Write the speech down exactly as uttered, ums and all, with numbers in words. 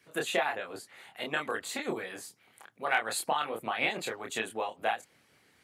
the shadows. And number two is when I respond with my answer, which is, well, that's